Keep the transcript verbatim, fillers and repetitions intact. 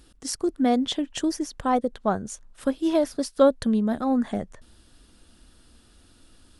This good man shall choose his bride at once, for he hath restored to me my own head."